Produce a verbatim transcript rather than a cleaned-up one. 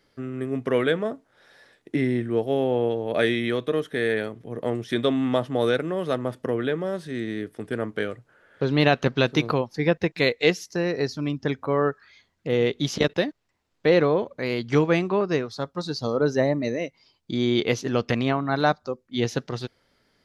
ningún problema. Y luego hay otros que, por- aun siendo más modernos, dan más problemas y funcionan peor. Pues mira, te Entonces, platico. Fíjate que este es un Intel Core eh, i siete, pero eh, yo vengo de usar procesadores de A M D y es- lo tenía una laptop y ese procesador